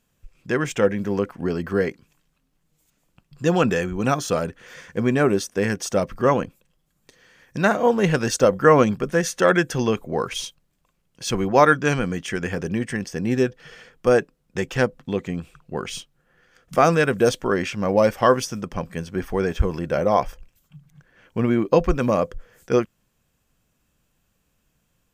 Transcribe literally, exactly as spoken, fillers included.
They were starting to look really great. Then one day we went outside and we noticed they had stopped growing. And not only had they stopped growing, but they started to look worse. So we watered them and made sure they had the nutrients they needed, but they kept looking worse. Finally, out of desperation, my wife harvested the pumpkins before they totally died off. When we opened them up, they looked